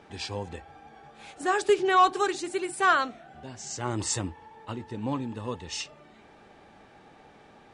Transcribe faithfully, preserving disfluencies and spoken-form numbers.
Ideš ovde. Zašto ih ne otvoriš, jesi li sam? Da, sam sam, ali te molim da odeš.